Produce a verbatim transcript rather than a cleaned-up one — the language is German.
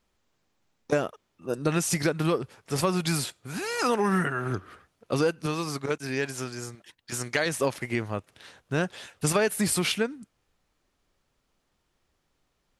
Ja, dann dann ist die, das war so dieses, also er- das hast du gehört, wie er diese, diesen, diesen Geist aufgegeben hat. Ne? Das war jetzt nicht so schlimm.